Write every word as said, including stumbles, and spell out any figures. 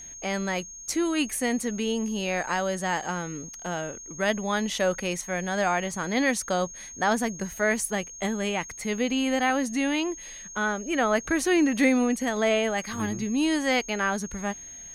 And like two weeks into being here, I was at um a Red One showcase for another artist on Interscope. That was like the first like L A activity that I was doing. Um, you know, like pursuing the dream. We went to L A, like I want to mm-hmm. do music, and I was a professional.